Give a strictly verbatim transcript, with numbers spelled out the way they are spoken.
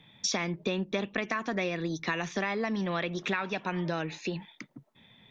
Vicente è interpretata da Enrica, la sorella minore di Claudia Pandolfi.